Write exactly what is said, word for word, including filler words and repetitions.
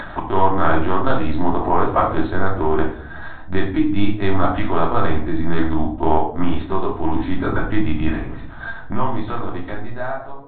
Torna al giornalismo dopo aver fatto il senatore del P D e una piccola parentesi nel gruppo misto dopo l'uscita dal P D di Renzi. Non mi sono ricandidato.